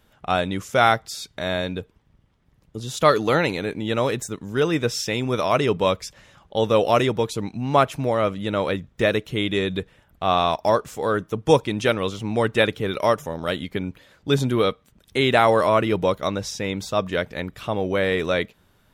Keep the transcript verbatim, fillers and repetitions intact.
uh, new facts, and we'll just start learning it. And, you know, it's really the same with audiobooks, although audiobooks are much more of, you know, a dedicated uh, art for the book in general is just a more dedicated art form, right? You can listen to a eight-hour audiobook on the same subject and come away, like,